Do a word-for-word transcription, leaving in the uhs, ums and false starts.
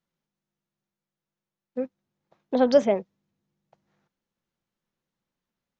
Mm. Los abducen.